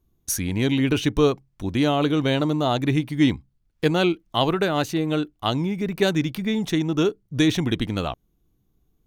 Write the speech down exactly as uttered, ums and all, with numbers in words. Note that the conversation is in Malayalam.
സീനിയർ ലീഡർഷിപ്പ് പുതിയ ആളുകൾ വേണമെന്ന് ആഗ്രഹിക്കുകയും എന്നാൽ അവരുടെ ആശയങ്ങൾ അംഗീകരിക്കാതിരിക്കുകയും ചെയ്യുന്നത് ദേഷ്യം പിടിപ്പിക്കുന്നതാ.